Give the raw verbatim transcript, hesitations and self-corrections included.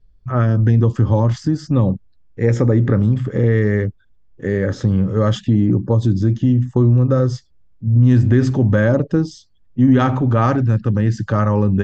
A Band of Horses, não. Essa daí, para mim, é, é assim, eu acho que eu posso dizer que foi uma das minhas descobertas. E o Jaco Gardner também, esse cara holandês.